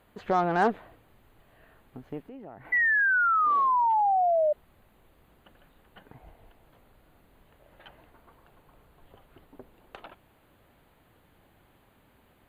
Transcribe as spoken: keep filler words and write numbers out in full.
strong enough. Let's see if these are.